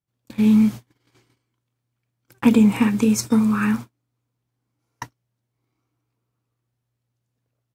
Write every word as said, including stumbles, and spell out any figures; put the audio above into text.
And I didn't have these for a while.